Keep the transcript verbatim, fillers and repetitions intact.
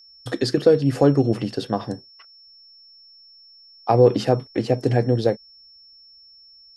Es gibt Leute, die vollberuflich das machen. Aber ich habe ich hab denen halt nur gesagt,